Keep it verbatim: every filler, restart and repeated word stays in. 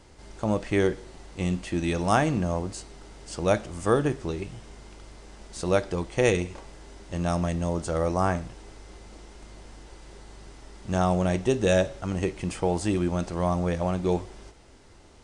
come up here into the align nodes, select vertically, select OK, and now my nodes are aligned. Now when I did that, I'm going to hit control Z. We went the wrong way. I want to go